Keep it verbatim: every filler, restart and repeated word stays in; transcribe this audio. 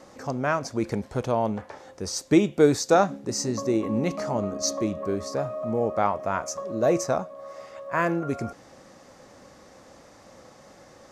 Nikon mounts, we can put on the speed booster. This is the Nikon speed booster. More about that later. And we can